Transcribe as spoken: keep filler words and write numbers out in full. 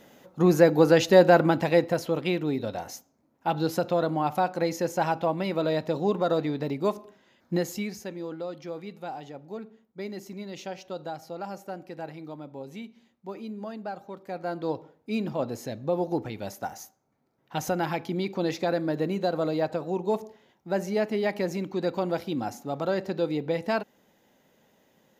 روز گذشته در منطقه تصورغی روی داده است. عبدالستار موفق رئیس صحت عامه ولایت غور به رادیو دری گفت نصیر، سمیعالله، جاوید و عجبگل بین سنین شش تا ده ساله هستند که در هنگام بازی با این ماین برخورد کردند و این حادثه به وقوع پیوسته است. حسن حکیمی کنشگر مدنی در ولایت غور گفت وضعیت یک از این کودکان وخیم است و برای تداوی بهتر